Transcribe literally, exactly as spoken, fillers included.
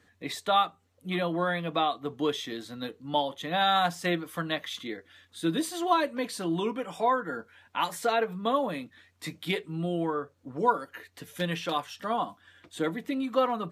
They stop, you know, worrying about the bushes and the mulching. Ah, save it for next year. So this is why it makes it a little bit harder outside of mowing to get more work to finish off strong. So everything you got on the